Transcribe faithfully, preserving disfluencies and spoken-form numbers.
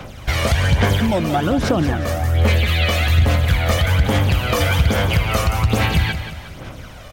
Montmeló sona.